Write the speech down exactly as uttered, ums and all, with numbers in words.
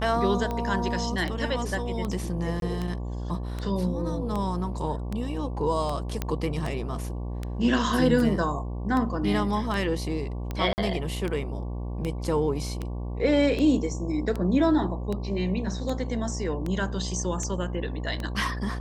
餃子って感じがしない。キャベツだけで作ってる。あ、そうなんだ。なんかニューヨークは結構手に入ります。ニラ入るんだ。なんかね。ニラも入るし、玉ねぎの種類もめっちゃ多いし。えー、いいですね。だからニラなんかこっちね、みんな育ててますよ。ニラとシソは育てるみたいな。